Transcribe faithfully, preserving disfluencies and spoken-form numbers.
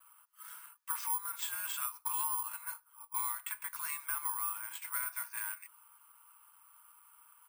Performances of Glahn are typically memorized rather than